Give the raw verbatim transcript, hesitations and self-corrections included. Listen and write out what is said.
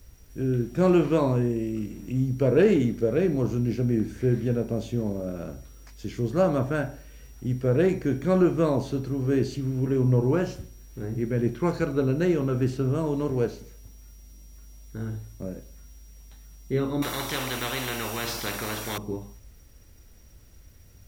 Euh, quand le vent, est, il paraît, il paraît, moi je n'ai jamais fait bien attention à ces choses-là, mais enfin, il paraît que quand le vent se trouvait, si vous voulez, au nord-ouest, oui. et bien les trois quarts de l'année, on avait ce vent au nord-ouest. Ah ouais. Ouais. Et en, en, en termes de marine, le nord-ouest, ça correspond à quoi?